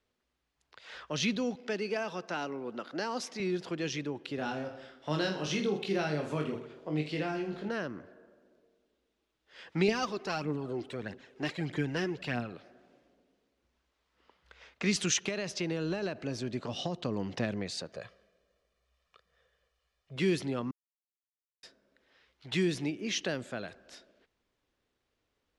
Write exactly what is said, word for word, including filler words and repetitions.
A zsidók pedig elhatárolódnak. Ne azt írd, hogy a zsidók királya, hanem a zsidók királya vagyok, a mi királyunk nem. Mi elhatárolódunk tőle, nekünk ő nem kell. Krisztus keresztjénél lelepleződik a hatalom természete. Győzni a győzni Isten felett.